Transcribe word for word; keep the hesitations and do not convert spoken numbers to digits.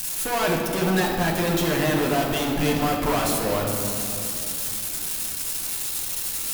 So I'd have given that packet into your hand without being paid my price for it.